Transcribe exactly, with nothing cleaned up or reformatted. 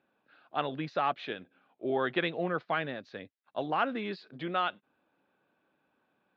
on a lease option or getting owner financing. A lot of these do not